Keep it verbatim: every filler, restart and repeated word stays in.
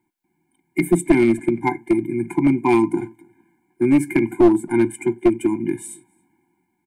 If a stone is compacted in the common bile duct, then this can cause an obstructive jaundice.